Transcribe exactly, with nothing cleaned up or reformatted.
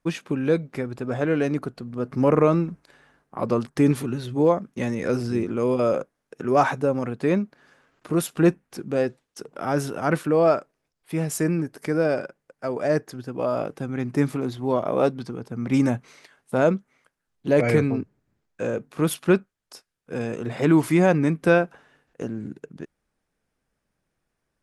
بوش بول ليج بتبقى حلوة لاني كنت بتمرن عضلتين في الاسبوع، يعني قصدي اللي هو الواحدة مرتين. برو سبليت بقت عايز عارف اللي هو فيها سنة كده، اوقات بتبقى تمرينتين في الاسبوع، اوقات بتبقى تمرينة، فاهم؟ ايوه لكن فاهم. آه، برو سبليت آه، الحلو فيها ان انت ال...